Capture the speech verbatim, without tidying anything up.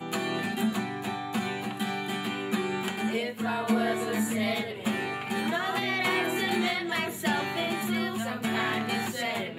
If I was a sediment, know that I cement myself into some kind of sediment.